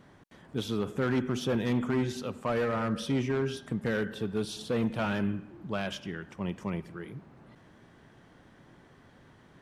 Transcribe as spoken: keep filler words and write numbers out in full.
This is a thirty percent increase of firearm seizures compared to this same time last year, twenty twenty-three.